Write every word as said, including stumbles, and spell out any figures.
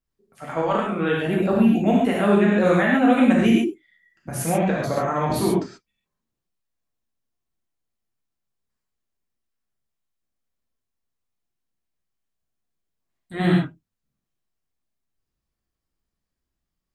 فالحوار غريب قوي وممتع قوي، جامد قوي، مع ان انا راجل مدريدي، بس ممتع بصراحه، انا مبسوط. امم